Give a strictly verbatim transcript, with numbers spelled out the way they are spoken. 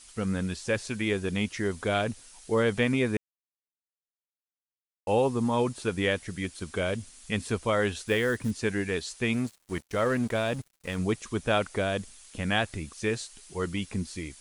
from the necessity of the nature of God, or of any of the all the modes of the attributes of God, insofar as they are considered as things which are in God, and which without God cannot exist or be conceived.